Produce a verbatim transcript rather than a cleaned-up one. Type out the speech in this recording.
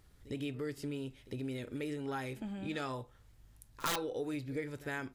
They gave birth to me. They gave me an amazing life. Mm-hmm. You know, I will always be grateful to them.